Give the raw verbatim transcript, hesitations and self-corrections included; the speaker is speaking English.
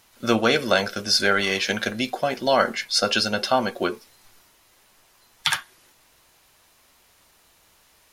The wavelength of this variation could be quite large, such as an atomic width.